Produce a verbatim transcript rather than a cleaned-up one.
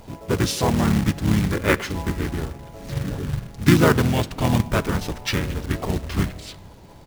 that is somewhere in between the actual behavior. These are the most common patterns of change that we call drift.